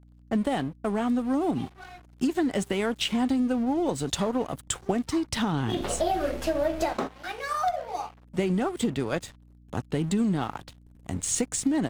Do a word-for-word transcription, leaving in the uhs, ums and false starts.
and then around the room, even as they are chanting the rules a total of twenty times. They know to do it, but they do not, and six minutes